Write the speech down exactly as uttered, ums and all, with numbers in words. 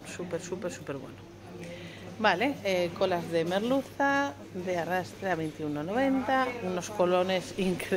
súper, súper, súper bueno. Vale, eh, colas de merluza, de arrastre a veintiuno noventa, unos colones increíbles.